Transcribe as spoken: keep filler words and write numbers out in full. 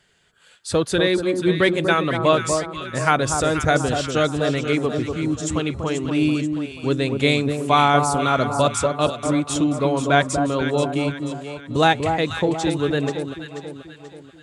So today we we breaking down the Bucks and how the Suns have been struggling and gave up a huge twenty point lead within game five. So now the Bucks are up three two going back to Milwaukee. Black head coaches within the